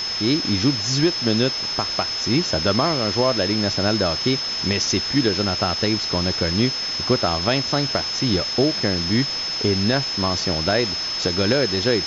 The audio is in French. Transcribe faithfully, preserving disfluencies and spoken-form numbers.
Okay? Il joue dix-huit minutes par partie. Ça demeure un joueur de la Ligue nationale de hockey, mais c'est plus le Jonathan Toews qu'on a connu. Écoute, en vingt-cinq parties, il n'y a aucun but et neuf mentions d'aide. Ce gars-là a déjà été